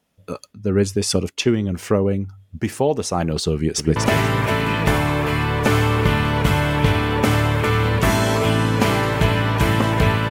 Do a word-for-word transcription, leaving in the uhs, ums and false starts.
uh, there is this sort of toing and froing before the Sino-Soviet split.